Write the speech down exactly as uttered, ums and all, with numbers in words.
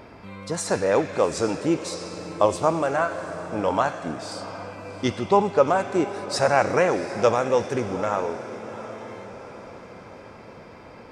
Ja sabeu que els antics els van manar no matis, i tothom que mati serà reu davant del tribunal.